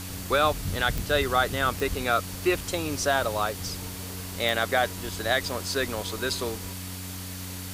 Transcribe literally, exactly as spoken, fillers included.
Well, and I can tell you right now, I'm picking up fifteen satellites, and I've got just an excellent signal, so this will